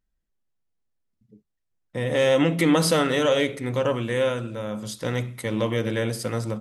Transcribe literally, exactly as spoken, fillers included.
آه، ممكن مثلا ايه رأيك نجرب اللي هي الفستانك الابيض اللي هي لسه نازلة